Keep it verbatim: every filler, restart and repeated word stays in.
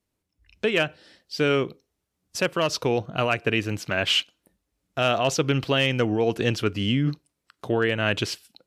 But yeah, so Sephiroth's cool. I like that he's in Smash. Uh, also been playing The World Ends With You. Corey and I just